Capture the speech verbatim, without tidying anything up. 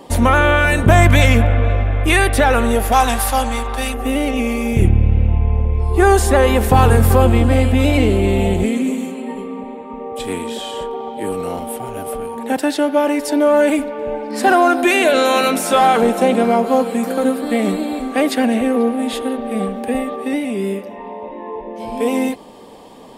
It's mine, baby. You tell them you're falling for me, baby. You say you're falling for me, maybe. Jeez, you know I'm falling for you. Can I touch your body tonight? Said I wanna be alone, I'm sorry. Thinking about what we could've been. Ain't tryna hear what we should've been, baby. Baby.